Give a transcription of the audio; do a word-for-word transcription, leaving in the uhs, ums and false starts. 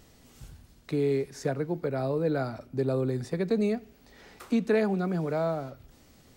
que se ha recuperado de la, de la dolencia que tenía. Y tres, una mejora